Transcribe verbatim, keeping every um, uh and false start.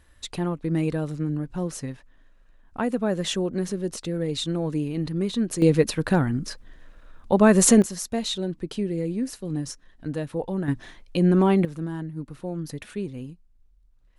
which cannot be made other than repulsive, either by the shortness of its duration or the intermittency of its recurrence, or by the sense of special and peculiar usefulness, and therefore honour, in the mind of the man who performs it freely.